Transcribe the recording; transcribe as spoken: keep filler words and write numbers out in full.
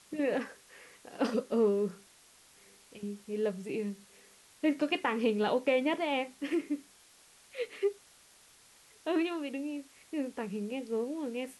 Ừ, ừ. Ê, thì lập dị thế có cái tàng hình là ok nhất đấy em. Ừ nhưng mà mình đứng nhìn nhưng tàng hình nghe gớm mà nghe